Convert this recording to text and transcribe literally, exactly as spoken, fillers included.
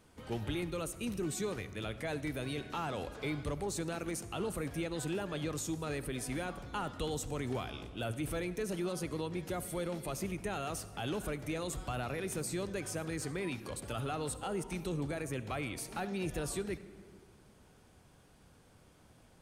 cumpliendo las instrucciones del alcalde Daniel Haro en proporcionarles a los frentianos la mayor suma de felicidad a todos por igual. Las diferentes ayudas económicas fueron facilitadas a los frentianos para realización de exámenes médicos, traslados a distintos lugares del país, administración de